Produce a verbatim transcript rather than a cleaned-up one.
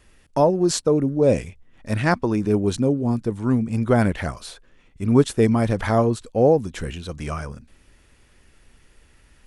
All was stowed away, and happily there was no want of room in Granite House, in which they might have housed all the treasures of the island.